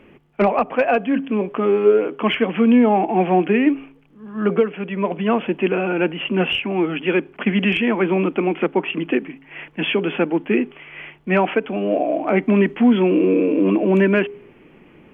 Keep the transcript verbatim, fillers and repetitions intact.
Alors après adulte, donc euh, quand je suis revenu en, en Vendée, le golfe du Morbihan, c'était la, la destination, euh, je dirais, privilégiée en raison notamment de sa proximité, puis bien sûr de sa beauté. Mais en fait, on, avec mon épouse, on, on, on aimait